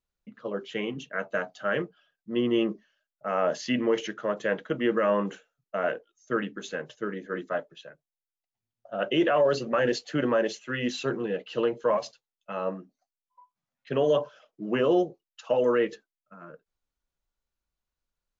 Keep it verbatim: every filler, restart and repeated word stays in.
color change at that time, meaning uh, seed moisture content could be around uh, thirty percent, thirty, thirty-five percent. Uh, eight hours of minus two to minus three, certainly a killing frost. Um, canola will tolerate uh,